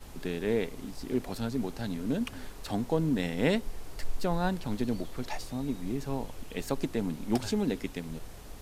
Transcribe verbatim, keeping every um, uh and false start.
모델을 벗어나지 못한 이유는 정권 내에 특정한 경제적 목표를 달성하기 위해서 애썼기 때문이 욕심을 냈기 때문이에요.